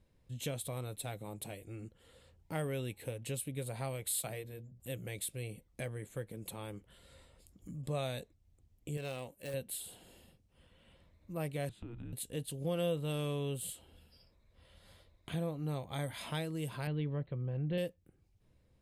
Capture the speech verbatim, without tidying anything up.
just on Attack on Titan. I really could, just because of how excited it makes me every freaking time. But, you know, it's, like I said, it's, it's one of those, I don't know, I highly, highly recommend it.